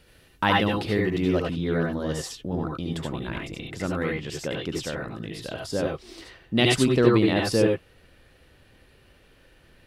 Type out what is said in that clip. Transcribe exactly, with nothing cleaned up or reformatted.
I don't care to do like a year-end list when we're in twenty nineteen because I'm ready to just like get started on the new stuff. So next week there will be an episode.